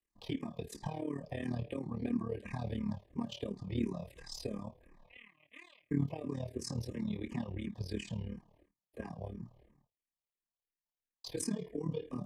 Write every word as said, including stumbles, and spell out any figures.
keep up its power, and I don't remember it having much Delta V left, so we would probably have to send something new. We can't reposition that one. Specific orbit of